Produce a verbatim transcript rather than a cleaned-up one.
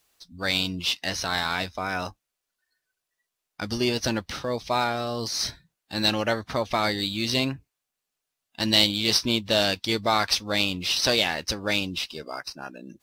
range S I I file. I believe it's under profiles, and then whatever profile you're using, and then you just need the gearbox range. So yeah, it's a range gearbox, not an